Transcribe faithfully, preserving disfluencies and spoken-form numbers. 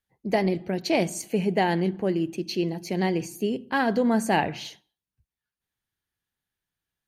Dan il-proċess fi ħdan il-politiċi nazzjonalisti għadu ma sarx.